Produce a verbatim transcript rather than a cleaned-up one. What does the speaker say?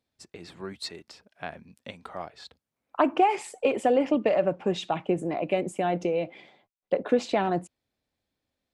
is rooted um, in Christ. I guess it's a little bit of a pushback, isn't it, against the idea that Christianity